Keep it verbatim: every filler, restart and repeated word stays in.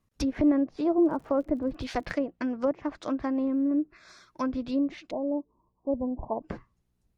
Die Finanzierung erfolgte durch die vertretenen Wirtschaftsunternehmen und die Dienststelle Ribbentrop.